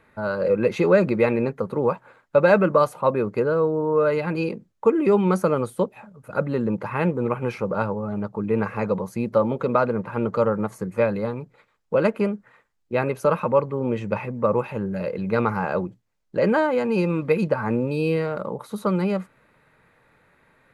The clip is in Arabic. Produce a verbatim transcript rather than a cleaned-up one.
آه، لا، شيء واجب يعني ان انت تروح. فبقابل بقى اصحابي وكده، ويعني كل يوم مثلا الصبح قبل الامتحان بنروح نشرب قهوة، ناكل لنا حاجة بسيطة، ممكن بعد الامتحان نكرر نفس الفعل يعني. ولكن يعني بصراحة برضو مش بحب اروح ال- الجامعة قوي، لانها يعني بعيدة عني، وخصوصا ان هي